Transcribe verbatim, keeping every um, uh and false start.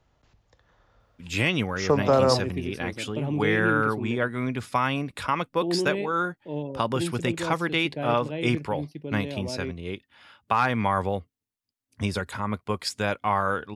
January of nineteen seventy-eight, actually, where we are going to find comic books that were published with a cover date of April nineteen seventy-eight by Marvel. These are comic books that are